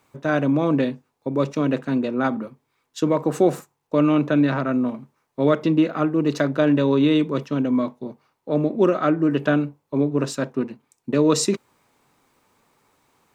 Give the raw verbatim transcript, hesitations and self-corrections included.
tare mawnde ko ɓocconde kangel laɓɗo. Subaka fof ko noon tan yaharanno. O wattindi alɗude caggal nde o yeeyi ɓocconde makko. Omo ɓura alɗude tan, omo ɓura sattude. Nde o sik